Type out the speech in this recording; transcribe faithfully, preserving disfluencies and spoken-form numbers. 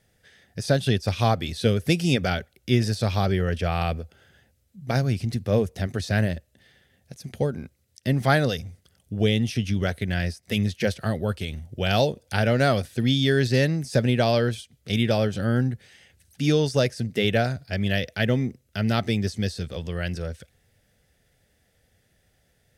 essentially it's a hobby. So thinking about, is this a hobby or a job? By the way, you can do both, ten percent it. That's important. And finally, when should you recognize things just aren't working? Well, I don't know. Three years in, seventy dollars, eighty dollars earned feels like some data. I mean, I, I don't, I'm not being dismissive of Lorenzo. If